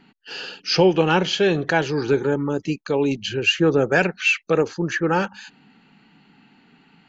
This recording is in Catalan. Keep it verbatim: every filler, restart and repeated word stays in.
Sol donar-se en casos de gramaticalització de verbs per a funcionar